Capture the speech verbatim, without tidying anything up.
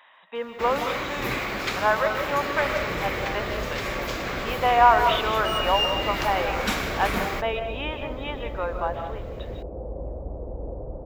Been blown too, and I reckon your friends have had possession of it. Here they are ashore in the old stockade, as was made years and years ago by Flint.